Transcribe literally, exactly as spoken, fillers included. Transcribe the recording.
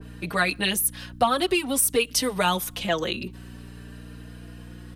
greatness, Barnaby will speak to Ralph Kelly.